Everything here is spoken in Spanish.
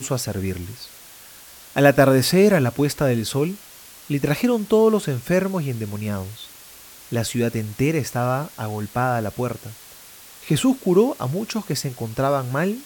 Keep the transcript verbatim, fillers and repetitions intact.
a servirles. Al atardecer, a la puesta del sol, le trajeron todos los enfermos y endemoniados. La ciudad entera estaba agolpada a la puerta. Jesús curó a muchos que se encontraban mal